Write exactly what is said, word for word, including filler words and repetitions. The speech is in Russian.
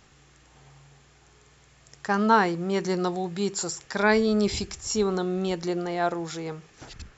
kanye медленного убийцу с крайне неэффективным медленной оружием